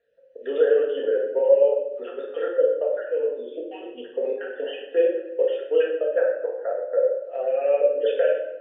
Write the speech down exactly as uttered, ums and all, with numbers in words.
Duże rodziny, bo żeby skorzystać z takiej usługi, ich komunikacyjnicy potrzebują zawiadomić tą kartę, a mieszkańcy